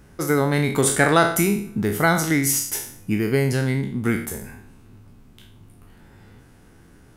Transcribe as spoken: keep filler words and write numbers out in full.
de Domenico Scarlatti, de Franz Liszt y de Benjamin Britten.